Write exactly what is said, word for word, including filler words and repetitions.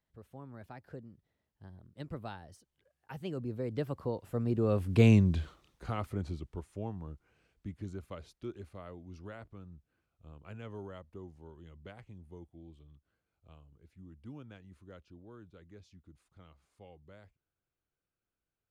performer, if I couldn't um, improvise, I think it would be very difficult for me to have gained confidence as a performer, because if I stood, if I was rapping, um, I never rapped over, you know, backing vocals, and um, if you were doing that and you forgot your words, I guess you could kind of fall back.